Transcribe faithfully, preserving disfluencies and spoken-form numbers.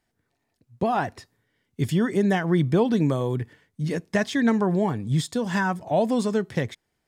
But if you're in that rebuilding mode, that's your number one. You still have all those other picks.